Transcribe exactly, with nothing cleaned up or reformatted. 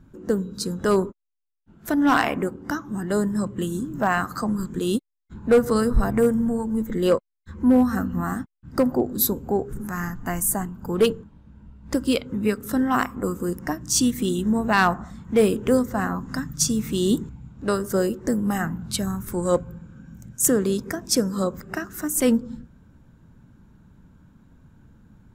từng chứng từ. Phân loại được các hóa đơn hợp lý và không hợp lý. Đối với hóa đơn mua nguyên vật liệu, mua hàng hóa, công cụ dụng cụ và tài sản cố định. Thực hiện việc phân loại đối với các chi phí mua vào để đưa vào các chi phí đối với từng mảng cho phù hợp. Xử lý các trường hợp các phát sinh